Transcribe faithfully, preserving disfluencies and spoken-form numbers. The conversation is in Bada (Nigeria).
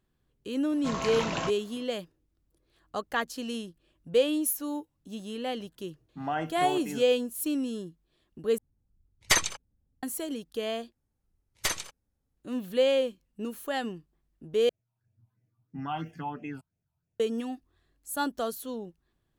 Inu ningeni behile okachili behisu yiyile like ke iviensini bреsenselike mvle nufuemu be benyu santosu